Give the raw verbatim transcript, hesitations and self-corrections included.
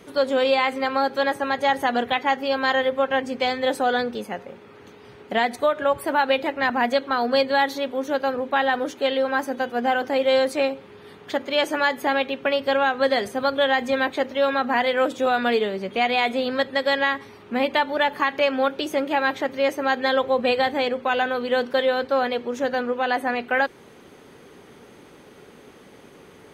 તો જોઈએ આજના મહત્વના સમાચાર સાબરકાંઠાથી અમારા રિપોર્ટર જીતેન્દ્ર સોલંકી સાથે। રાજકોટ લોકસભા બેઠકના ભાજપમાં ઉમેદવાર શ્રી પુરુષોત્તમ રૂપાલા મુશ્કેલીઓમાં સતત વધારો થઈ રહ્યો છે। ક્ષત્રિય સમાજ સામે ટિપ્પણી કરવા બદલ સમગ્ર રાજ્યમાં ક્ષત્રિયોમાં ભારે રોષ જોવા મળી રહ્યો છે। ત્યારે આજે હિંમતનગરના મહેતાપુરા ખાતે મોટી સંખ્યામાં ક્ષત્રિય સમાજના લોકો ભેગા થઈ રૂપાલાનો વિરોધ કર્યો હતો અને પુરુષોત્તમ રૂપાલા સામે કડક